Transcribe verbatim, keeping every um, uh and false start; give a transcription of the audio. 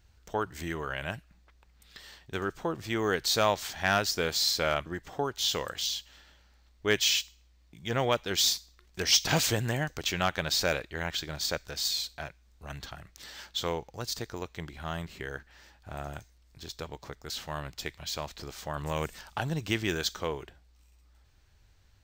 report viewer in it. The report viewer itself has this uh, report source, which, you know what, there's there's stuff in there, but you're not going to set it. You're actually going to set this at runtime. So let's take a look in behind here. Uh, just double click this form and take myself to the form load. I'm going to give you this code.